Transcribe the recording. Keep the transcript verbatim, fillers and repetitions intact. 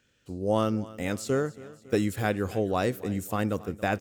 one answer that you've had your whole life, and you find out that that's